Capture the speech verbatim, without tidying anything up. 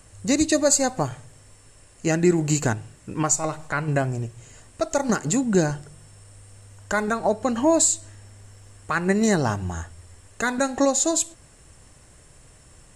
Jadi coba siapa yang dirugikan masalah kandang ini? Peternak juga. Kandang open house, panennya lama. Kandang close house,